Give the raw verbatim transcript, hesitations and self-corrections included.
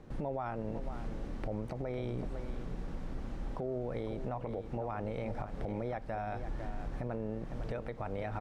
เมื่อวานผมต้องไปกู้ไอ้นอกระบบเมื่อวานนี้เองครับผมไม่อยากจะให้มันเยอะไปกว่านี้ครับ